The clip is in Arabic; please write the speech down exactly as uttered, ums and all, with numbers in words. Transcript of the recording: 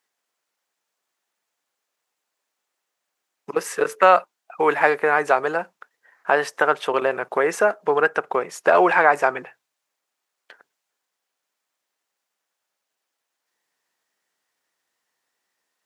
بُص يا اسطى، أول حاجة كده عايز أعملها، عايز أشتغل شغلانة كويسة بمرتب كويس، ده أول حاجة عايز أعملها.